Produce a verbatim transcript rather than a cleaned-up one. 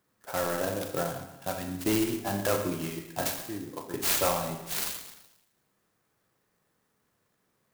parallelogram having B and W as two of its sides.